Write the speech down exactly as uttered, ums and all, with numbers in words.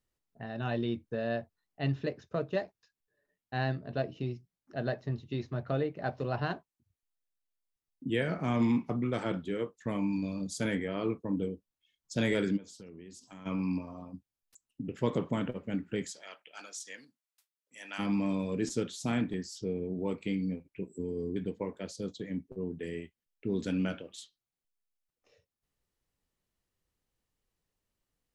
and I lead the Enflix project. Um, I'd like to I'd like to introduce my colleague Abdulahad. Yeah, I'm Abdulahad Diop from uh, Senegal, from the Senegalese Med Service. I'm uh, the focal point of Enflix at ANACIM, and I'm a research scientist uh, working to, uh, with the forecasters to improve the tools and methods.